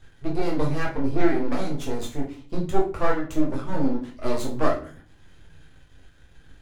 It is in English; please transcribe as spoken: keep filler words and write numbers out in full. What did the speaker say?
began to happen here in Manchester, he took Carter to the home as a butler.